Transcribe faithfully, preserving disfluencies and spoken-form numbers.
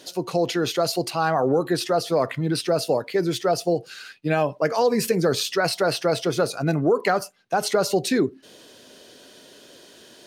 stressful culture, a stressful time. Our work is stressful. Our commute is stressful. Our kids are stressful. You know, like all these things are stress, stress, stress, stress, stress. And then workouts, that's stressful too.